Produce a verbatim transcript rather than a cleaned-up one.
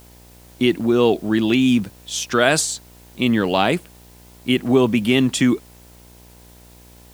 It will relieve stress in your life. It will begin to